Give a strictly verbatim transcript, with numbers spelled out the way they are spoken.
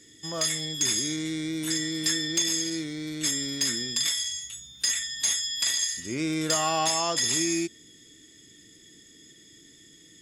मनिधि धीराधीर